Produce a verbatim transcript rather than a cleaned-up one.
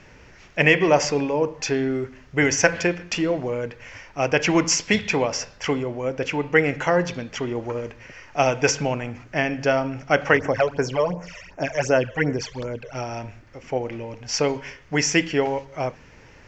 Enable us, O Lord, to be receptive to your word, uh, that you would speak to us through your word, that you would bring encouragement through your word uh, this morning. And um, I pray for help as well uh, as I bring this word uh, forward, Lord. So we seek your uh,